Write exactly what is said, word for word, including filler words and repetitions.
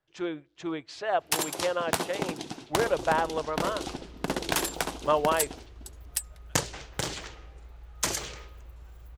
to, to accept when we cannot change. We're in a battle of our mind. My wife